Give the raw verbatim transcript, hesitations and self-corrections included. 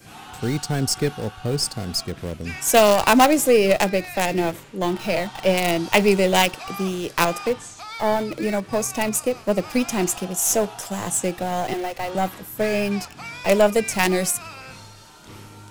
Pre-time skip or post-time skip, Robin? So I'm obviously a big fan of long hair, and I really like the outfits on, you know, post-time skip. But the pre-time skip is so classical, and like I love the fringe, I love the tanners.